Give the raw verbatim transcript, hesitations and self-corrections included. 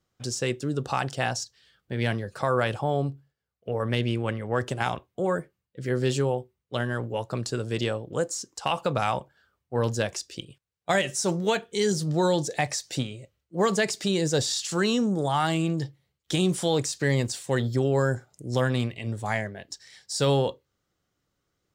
to say through the podcast, maybe on your car ride home, or maybe when you're working out, or if you're a visual learner, welcome to the video. Let's talk about Worlds X P. All right, so what is Worlds X P? Worlds X P is a streamlined, gameful experience for your learning environment. So